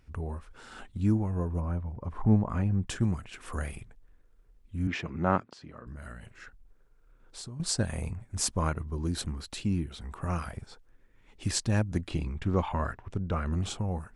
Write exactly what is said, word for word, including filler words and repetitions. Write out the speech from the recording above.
dwarf, you are a rival of whom I am too much afraid. You shall not see our marriage." So saying, in spite of Bellissimo's tears and cries, he stabbed the king to the heart with a diamond sword.